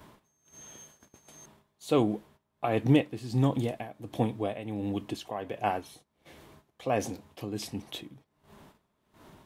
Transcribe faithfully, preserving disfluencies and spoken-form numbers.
So, I admit this is not yet at the point where anyone would describe it as pleasant to listen to.